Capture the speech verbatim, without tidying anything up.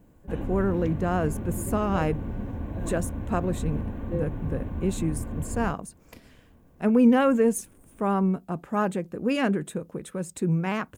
The quarterly does beside just publishing the, the issues themselves. And we know this from a project that we undertook, which was to map